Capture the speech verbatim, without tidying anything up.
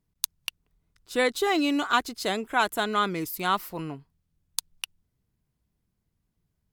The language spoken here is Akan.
Kyerɛkyerɛni no akyekyɛ nkrataa no ama asuafo no.